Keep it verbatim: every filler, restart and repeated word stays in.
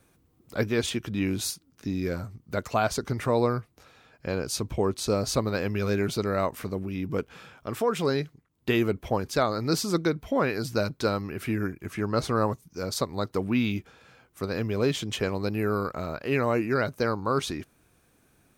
I guess you could use the uh, that classic controller, and it supports uh, some of the emulators that are out for the Wii. But unfortunately, David points out, and this is a good point, is that um, if you're if you're messing around with uh, something like the Wii for the emulation channel, then you're uh, you know you're at their mercy.